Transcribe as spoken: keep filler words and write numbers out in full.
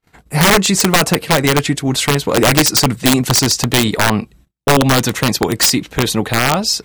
How would you sort of articulate the attitude towards transport? I guess it's sort of the emphasis to be on all modes of transport except personal cars.